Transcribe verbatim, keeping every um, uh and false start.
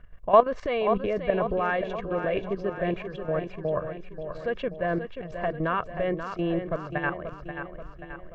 All the same, All the he had same, been obliged to relate his adventures once more, such of them as had not been seen from the valley.